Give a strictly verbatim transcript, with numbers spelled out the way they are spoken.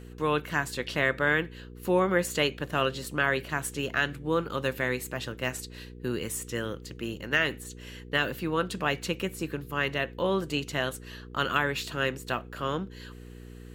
broadcaster Claire Byrne, former state pathologist Mary Cassidy, and one other very special guest who is still to be announced. Now, if you want to buy tickets, you can find out all the details on irish times dot com.